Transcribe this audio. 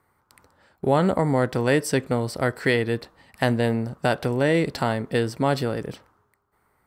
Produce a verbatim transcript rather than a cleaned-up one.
One or more delayed signals are created, and then that delay time is modulated.